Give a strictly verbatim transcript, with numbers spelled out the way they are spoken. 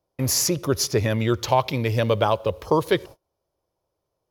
secrets to him. You're talking to him about the perfect